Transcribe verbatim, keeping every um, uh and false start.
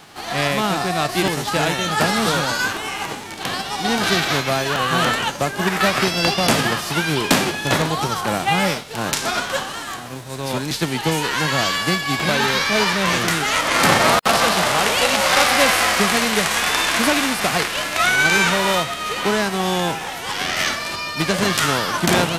えー、まあ、のアピールとして相手のダメージを南選手の場合は、はい、バックブリカー系のレパートリーがすごくたくさん持ってますから、はい、はい、なるほど。それにしても伊藤なんか元気いっぱいで、そうですね、本当に。しかし張り手一発です。手下切りです。手下切りですか。はい。なるほど。これあのー、三田選手の決め技